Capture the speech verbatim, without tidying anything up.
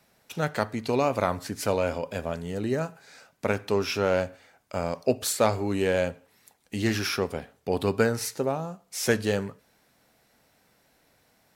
kapitola v rámci celého evanjelia, pretože obsahuje Ježišove podobenstvá, sedem